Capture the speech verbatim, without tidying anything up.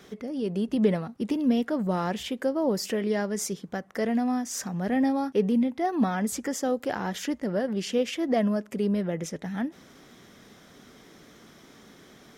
යෙදී තිබෙනවා. ඉතින් මේක වාර්ෂිකව ඕස්ට්‍රේලියාව සිහිපත් කරනවා, සමරනවා. එදිනට මානසික සෞඛ්‍ය ආශ්‍රිතව විශේෂ දැනුවත් කිරීමේ වැඩසටහන්